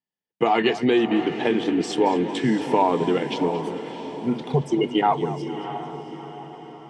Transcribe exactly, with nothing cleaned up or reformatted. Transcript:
But I guess maybe the pendulum has swung too far in the direction of constantly looking outwards.